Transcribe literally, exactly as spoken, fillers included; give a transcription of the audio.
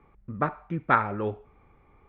battipalo